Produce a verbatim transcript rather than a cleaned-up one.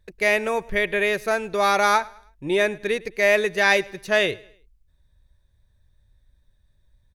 कैनो फेडरेशन द्वारा नियंत्रित कयल जाइत छै।